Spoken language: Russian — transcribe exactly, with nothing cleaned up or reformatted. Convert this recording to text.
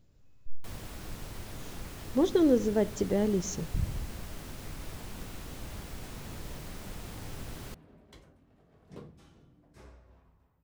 Можно называть тебя Алиса?